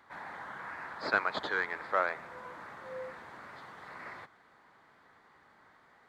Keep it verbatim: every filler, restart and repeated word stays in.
So much toing and froing.